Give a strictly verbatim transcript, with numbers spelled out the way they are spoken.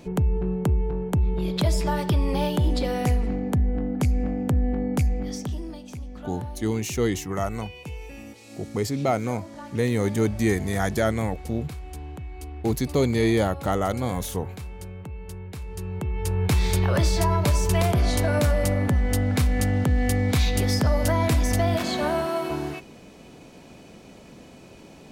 kò tí ó ń ṣọ́ ìṣúra náà. Kò pẹ́ sígbà náà, lẹ́yìn ọjọ́ díẹ̀ ni ajá náà kú. Òtítọ́ ni ẹyẹ àkàlà náà sọ.